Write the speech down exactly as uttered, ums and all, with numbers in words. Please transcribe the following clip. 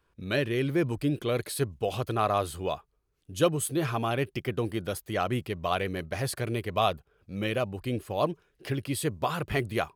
میں railway booking clerk سے بہت ناراض ہوا جب اس نے ہمارے ٹکٹوں کی دستیابی کے بارے میں بحث کرنے کے بعد میرا بکنگ فارم کھڑکی سے باہر پھینک دیا۔